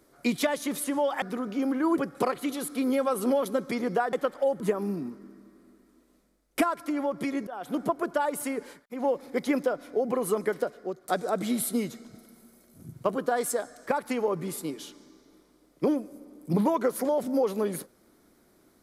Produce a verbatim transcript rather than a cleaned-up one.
И чаще всего другим людям практически невозможно передать этот опыт. Как ты его передашь? Ну, попытайся его каким-то образом как-то вот об- объяснить. Попытайся. Как ты его объяснишь? Ну, много слов можно использовать.